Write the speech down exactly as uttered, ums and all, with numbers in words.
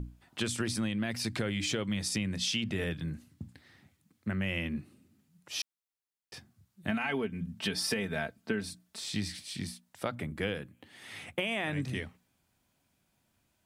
Just recently in Mexico, you showed me a scene that she did, and I mean, shit. And I wouldn't just say that. There's she's she's fucking good. And thank you.